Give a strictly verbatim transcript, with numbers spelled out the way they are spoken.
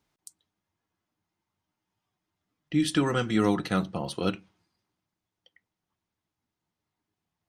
Do you still remember your old account's password?